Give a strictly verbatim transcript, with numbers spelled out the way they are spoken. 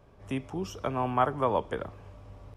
Tipus en el marc de l'òpera.